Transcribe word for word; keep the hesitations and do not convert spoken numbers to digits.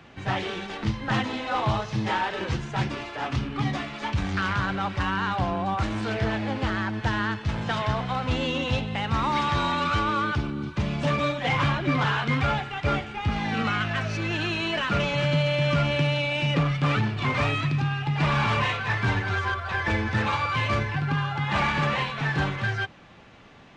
何をおっしゃるウサギさん。あの顔姿どう見てもつぶれあんまん真っ白け。